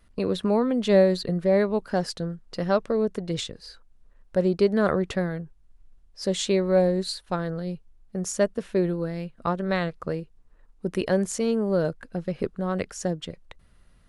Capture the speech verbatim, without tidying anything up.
It was Mormon Joe's invariable custom to help her with the dishes, but he did not return, so she arose finally and set the food away automatically with the unseeing look of a hypnotic subject.